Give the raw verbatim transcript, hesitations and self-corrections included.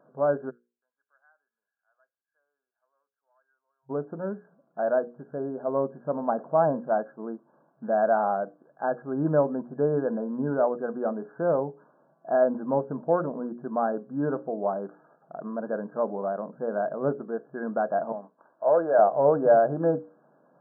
Pleasure. Listeners, I'd like to say hello to some of my clients actually that uh, actually emailed me today and they knew I was going to be on the show, and most importantly to my beautiful wife. I'm going to get in trouble if I don't say that. Elizabeth, here and back at home. Oh yeah, oh yeah. He made